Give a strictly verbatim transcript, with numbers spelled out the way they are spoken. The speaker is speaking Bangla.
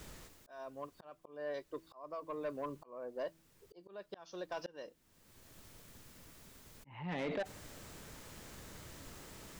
মন খারাপ হলে একটু খাওয়া দাওয়া করলে মন ভালো হয়ে যায়, এগুলা কি আসলে কাজে দেয়? হ্যাঁ, এটা